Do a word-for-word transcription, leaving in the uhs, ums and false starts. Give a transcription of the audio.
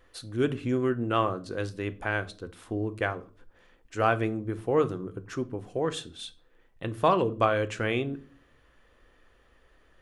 good-humored nods as they passed at full gallop, driving before them a troop of horses, and followed by a train